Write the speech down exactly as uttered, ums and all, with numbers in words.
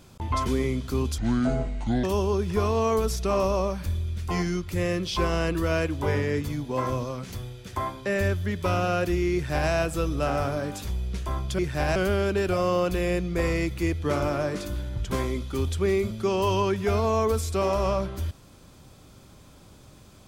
Twinkle, twinkle, you're a star. You can shine right where you are. Everybody has a light. Turn it on and make it bright. Twinkle, twinkle, you're a star.